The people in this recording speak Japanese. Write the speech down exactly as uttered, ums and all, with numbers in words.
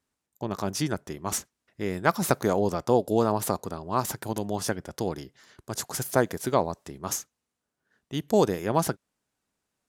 こんな感じになっています。えー、中作也王座と郷田正孝九段は先ほど申し上げた通り、まあ、直接対決が終わっています。で一方で山崎